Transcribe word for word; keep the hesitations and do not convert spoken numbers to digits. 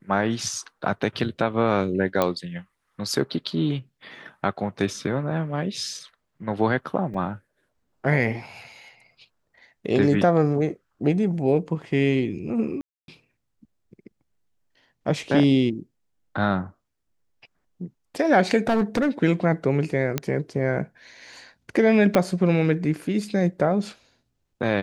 mas até que ele tava legalzinho. Não sei o que que aconteceu, né? Mas não vou reclamar. É, ele Teve. tava bem, bem de boa porque hum, acho É, que, ah, sei lá, acho que ele tava tranquilo com a turma, ele tinha, tinha, tinha... Querendo, ele passou por um momento difícil, né, e tal.